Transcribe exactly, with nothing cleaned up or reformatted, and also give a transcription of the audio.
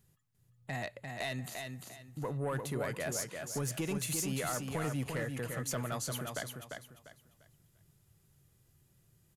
Uh, and and, and War Two, War I guess, two, I guess, was getting was to getting see to our see point of view character from someone else's perspective.